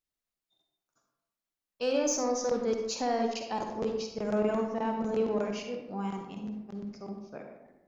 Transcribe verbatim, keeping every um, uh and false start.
It is also the church at which the royal family worshipped when in Vancouver.